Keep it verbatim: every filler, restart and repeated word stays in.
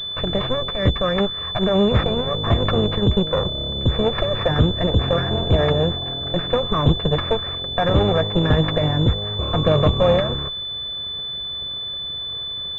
traditional territory of the Luiseno Ayantaytan people. San and its surrounding areas is still home to the six federally recognized bands of the La Jolla,